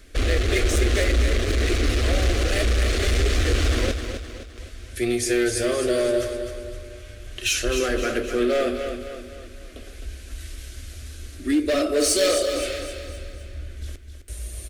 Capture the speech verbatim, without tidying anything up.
Phoenix, Arizona. The shrimp light about to pull up. Reebok, what's up?